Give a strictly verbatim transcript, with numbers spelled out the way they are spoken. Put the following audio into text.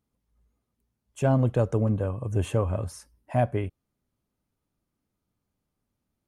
John looked out the window of the show house, happy.